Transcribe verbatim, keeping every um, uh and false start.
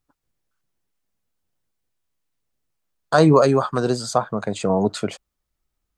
ايوه ايوه، احمد رزق صح، ما كانش موجود في الفيلم.